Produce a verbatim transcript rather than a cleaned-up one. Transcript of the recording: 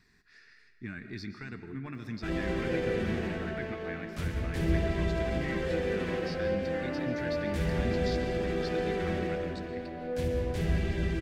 you know, is incredible. I mean, one of the things I do when I wake up in the morning, I open up my iPhone and I flick across to the news, and it's interesting the kinds of stories that the algorithms pick.